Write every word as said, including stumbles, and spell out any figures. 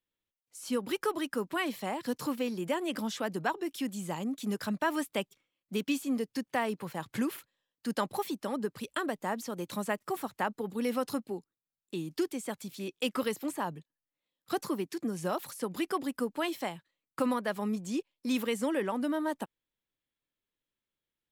Sur bricobrico point f r, retrouvez les derniers grands choix de barbecue design qui ne crament pas vos steaks. Des piscines de toute taille pour faire plouf, tout en profitant de prix imbattables sur des transats confortables pour brûler votre peau. Et tout est certifié éco-responsable. Retrouvez toutes nos offres sur bricobrico point f r. Commande avant midi, livraison le lendemain matin.